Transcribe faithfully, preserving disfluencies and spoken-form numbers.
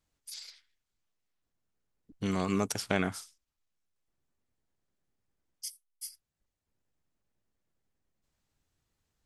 No, no te suena.